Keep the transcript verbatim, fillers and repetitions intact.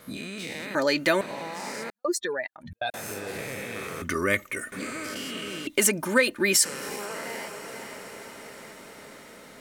You really don't post around. Director is a great resource.